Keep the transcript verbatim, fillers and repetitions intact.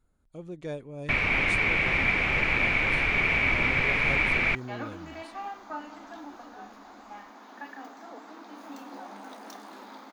Over the gateway.